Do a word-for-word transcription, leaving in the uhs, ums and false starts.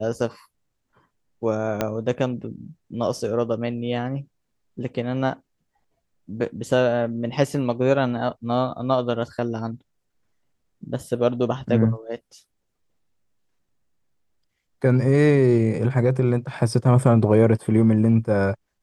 للأسف. و- وده كان ب- نقص إرادة مني يعني. لكن أنا ب- بسبب من حيث المقدرة أنا أنا أنا أقدر أتخلى عنه، بس برضو بحتاجه مم. أوقات. كان ايه الحاجات اللي انت حسيتها مثلا اتغيرت في اليوم اللي انت